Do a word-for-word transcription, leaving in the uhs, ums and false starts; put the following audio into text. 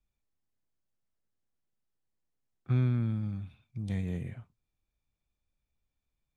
Mmm, iya iya iya.